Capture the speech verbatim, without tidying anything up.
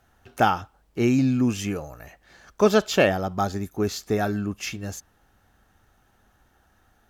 e illusione. Cosa c'è alla base di queste allucinazioni?